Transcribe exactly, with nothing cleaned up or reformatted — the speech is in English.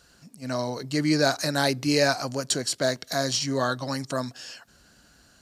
you know, give you the, an idea of what to expect as you are going from